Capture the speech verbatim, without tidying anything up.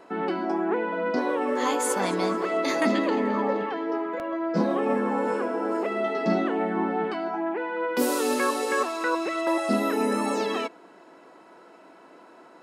Hi, Simon.